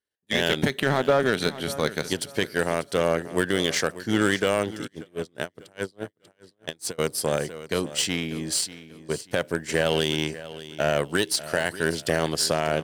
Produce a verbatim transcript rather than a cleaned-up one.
Do you and get to pick your hot dog, or is it just like a... You get to pick your hot dog. We're doing a charcuterie dog that you can do as an appetizer. And so it's like goat cheese with pepper jelly, uh, Ritz crackers down the side,